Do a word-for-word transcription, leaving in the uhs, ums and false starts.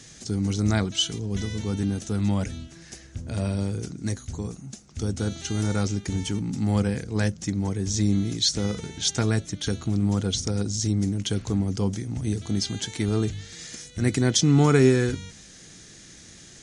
To je možda najlepše u ovo doba godine, a to je more. Uh, nekako, to je ta čuvena razlika među more leti, more zimi, šta, šta leti čekamo od mora, šta zimi ne očekujemo, a dobijemo, iako nismo očekivali. Na neki način more je